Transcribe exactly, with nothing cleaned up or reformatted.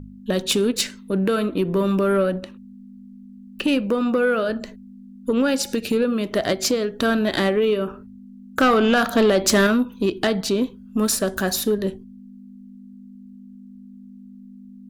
Lachuch, Odony Ibombo Road. Ki Ibombo Road, ung'wech pi kilomita achiel tone ariyo, ka ulaka lacham i Haji Musa Kasule.